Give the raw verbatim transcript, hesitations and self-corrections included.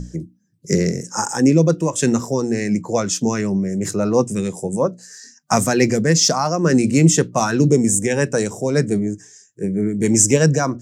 אני לא בטוח שנכון לקרוא על שמו היום מכללות ורחובות, אבל לגבי שאר המנהיגים שפעלו במסגרת היכולת, ובמסגרת גם